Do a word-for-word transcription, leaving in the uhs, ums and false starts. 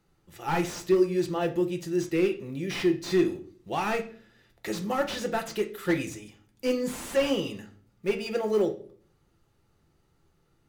I still use MyBookie to this date, and you should too. Why? Because March is about to get crazy. Insane. Maybe even a little